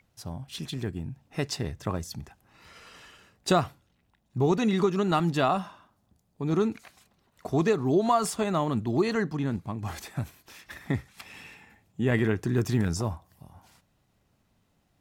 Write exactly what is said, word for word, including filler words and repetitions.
그래서 실질적인 해체에 들어가 있습니다. 자, 뭐든 읽어주는 남자. 오늘은 고대 로마서에 나오는 노예를 부리는 방법에 대한 이야기를 들려드리면서